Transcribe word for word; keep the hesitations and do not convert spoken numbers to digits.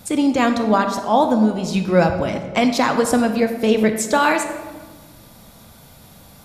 sitting down to watch all the movies you grew up with and chat with some of your favorite stars,